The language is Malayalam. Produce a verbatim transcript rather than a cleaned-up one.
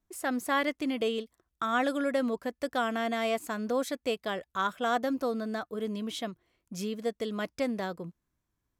സംസാരത്തിനിടയിൽ ആളുകളുടെ മുഖത്ത് കാണാനായ സന്തോഷത്തേക്കാൾ ആഹ്ലാദം തോന്നുന്ന ഒരു നിമിഷം ജീവിതത്തിൽ മറ്റെന്താകും?